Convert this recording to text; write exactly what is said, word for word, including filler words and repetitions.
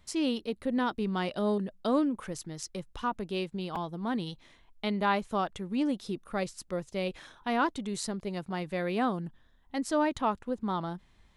See, it could not be my own, own Christmas if Papa gave me all the money, and I thought to really keep Christ's birthday, I ought to do something of my very own, and so I talked with Mamma.